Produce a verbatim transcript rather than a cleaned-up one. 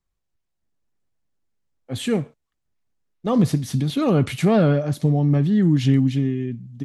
Bien sûr. Non, mais c'est c'est bien sûr. Et puis tu vois, à ce moment de ma vie où j'ai où j'ai